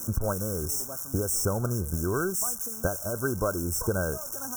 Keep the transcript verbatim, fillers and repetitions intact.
The point is, he has so many viewers that everybody's gonna